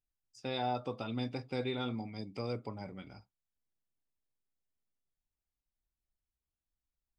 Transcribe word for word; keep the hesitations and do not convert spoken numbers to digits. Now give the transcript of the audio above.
sea totalmente estéril al momento de ponérmela.